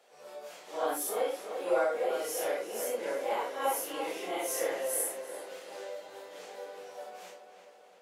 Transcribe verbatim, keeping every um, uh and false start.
Once lit, you are ready to start using your NetHusky Internet service.